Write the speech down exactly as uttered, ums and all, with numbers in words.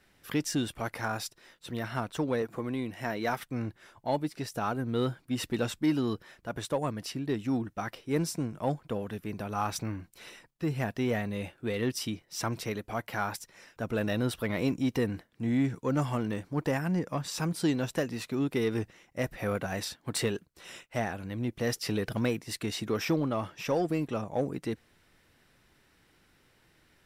fritidspodcast, som jeg har to af på menuen her i aften. Og vi skal starte med Vi spiller spillet, der består af Mathilde Juel Bak Jensen og Dorte Winther Larsen. Det her det er en reality-samtale-podcast, der blandt andet springer ind i den nye, underholdende, moderne og samtidig nostalgiske udgave af Paradise Hotel. Her er der nemlig plads til dramatiske situationer, sjove vinkler og et